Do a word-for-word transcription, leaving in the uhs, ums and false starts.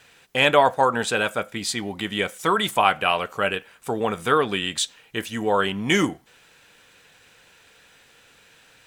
And our partners at F F P C will give you a thirty-five dollars credit for one of their leagues if you are a new